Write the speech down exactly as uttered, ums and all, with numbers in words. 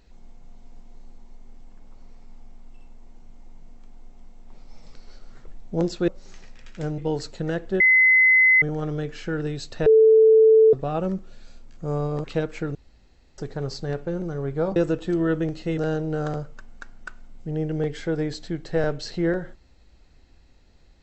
Once we and both connected, we want to make sure these tabs at the bottom uh, capture to kind of snap in. There we go. We have the two ribbon cables. Then uh, we need to make sure these two tabs here